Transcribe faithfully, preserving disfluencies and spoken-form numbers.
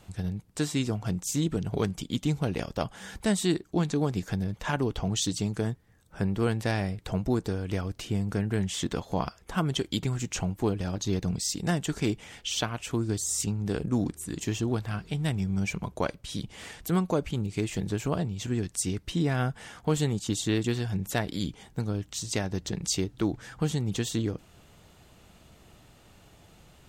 可能这是一种很基本的问题，一定会聊到。但是问这个问题，可能他如果同时间跟很多人在同步的聊天跟认识的话，他们就一定会去重复的聊这些东西，那你就可以杀出一个新的路子，就是问他，诶，那你有没有什么怪癖？这么怪癖你可以选择说，诶，你是不是有洁癖啊？或是你其实就是很在意那个指甲的整洁度，或是你就是有